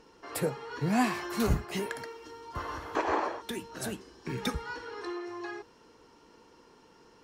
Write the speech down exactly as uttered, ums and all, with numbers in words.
特啊特对对对。